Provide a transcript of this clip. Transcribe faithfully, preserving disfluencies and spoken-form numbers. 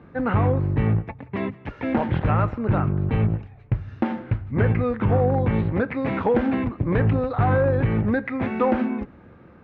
Ein Haus am Straßenrand. Mittelgroß, mittelkrumm, mittelalt, mitteldumm.